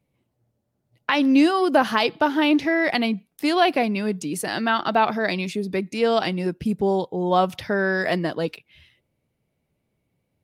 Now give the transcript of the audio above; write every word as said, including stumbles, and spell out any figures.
I knew the hype behind her, and I feel like I knew a decent amount about her. I knew she was a big deal. I knew that people loved her and that like